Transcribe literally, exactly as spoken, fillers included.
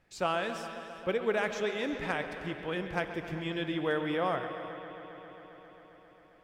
size, but it would actually impact people, impact the community where we are.